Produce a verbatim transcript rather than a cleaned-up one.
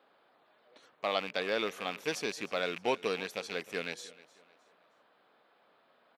para la mentalidad de los franceses y para el voto en estas elecciones.